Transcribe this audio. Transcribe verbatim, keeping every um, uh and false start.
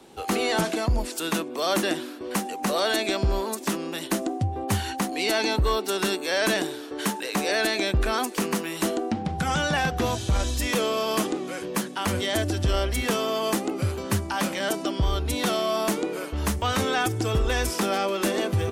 But me, I can move to the body, the body can move to me. Me, I can go to the garden, the garden can come to me. Can't let go party, oh. I'm here to jolly, oh. I get the money, oh. One life to live, so I will live it.